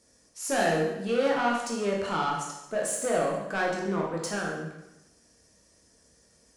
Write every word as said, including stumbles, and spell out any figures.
So, year after year passed, but still Guy did not return.